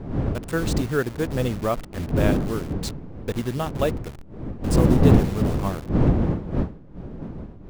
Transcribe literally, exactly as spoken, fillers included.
At first he heard a good many rough and bad words, but he did not like them, and so they did him little harm.